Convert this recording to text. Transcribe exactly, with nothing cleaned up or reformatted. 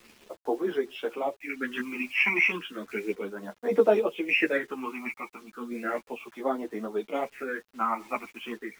powyżej trzech lat już będziemy mieli trzymiesięczny okres wypowiedzenia. No i tutaj oczywiście daje to możliwość pracownikowi na poszukiwanie tej nowej pracy, na zabezpieczenie tej